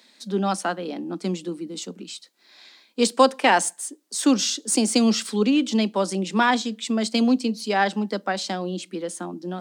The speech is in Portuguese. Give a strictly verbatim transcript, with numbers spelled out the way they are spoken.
do nosso A D N, não temos dúvidas sobre isto. Este podcast surge sem ser uns floridos nem pozinhos mágicos, mas tem muito entusiasmo, muita paixão e inspiração de nós.